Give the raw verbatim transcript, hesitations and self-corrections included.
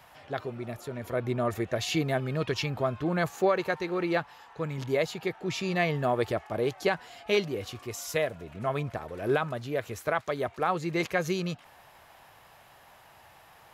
La combinazione fra Dinolfo e Tascini al minuto cinquantuno è fuori categoria, con il dieci che cucina, il nove che apparecchia e il dieci che serve di nuovo in tavola, la magia che strappa gli applausi del Casini.